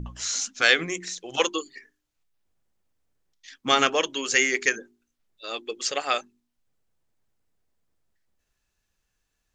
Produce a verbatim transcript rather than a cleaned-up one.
فاهمني؟ وبرضه ما انا برضه زي كده. آه، ب- بصراحه